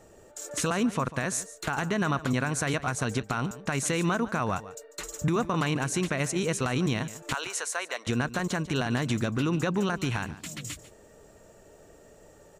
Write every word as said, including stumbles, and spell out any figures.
Selain Fortes, tak ada nama penyerang sayap asal Jepang, Taisei Marukawa. Dua pemain asing P S I S lainnya, Ali Sesai dan Jonathan Cantilana juga belum gabung latihan.